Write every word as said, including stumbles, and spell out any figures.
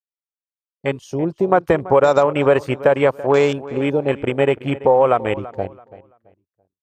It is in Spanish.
En su última temporada universitaria fue incluido en el primer equipo All-American.